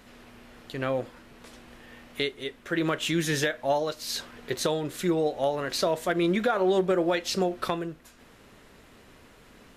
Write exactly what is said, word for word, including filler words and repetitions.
you know, it, it pretty much uses it all its its own fuel all in itself. I mean, you got a little bit of white smoke coming